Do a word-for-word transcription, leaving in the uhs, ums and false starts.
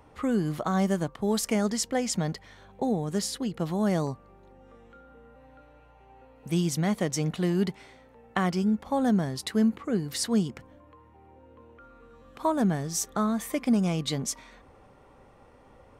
prove either the pore scale displacement or the sweep of oil. These methods include adding polymers to improve sweep. Polymers are thickening agents